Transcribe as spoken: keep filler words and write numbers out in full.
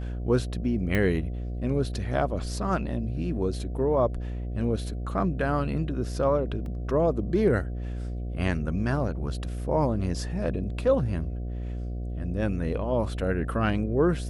was to be married and was to have a son, and he was to grow up and was to come down into the cellar to draw the beer, and the mallet was to fall on his head and kill him. And then they all started crying worse